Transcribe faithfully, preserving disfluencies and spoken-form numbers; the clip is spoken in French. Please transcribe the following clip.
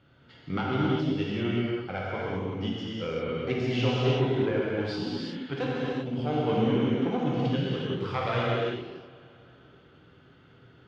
Marines sont des lieux à la fois, comme vous dites, euh, exigeants et populaires aussi. Peut-être pour comprendre mieux, comment vous définissez votre travail?